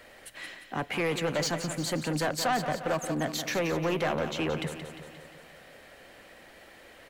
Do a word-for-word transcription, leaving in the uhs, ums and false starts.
uh, periods where they suffer from symptoms outside that, but often that's tree or weed allergy or different